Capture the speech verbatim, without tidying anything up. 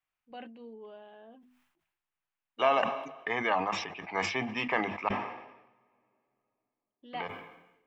برضو آه، لا لا، اهدي على نفسك، اتنسيت دي كانت لا. لا. لا.